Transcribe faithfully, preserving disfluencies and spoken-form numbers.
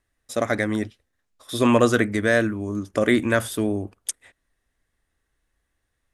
صراحة جميل، خصوصا مناظر الجبال والطريق نفسه.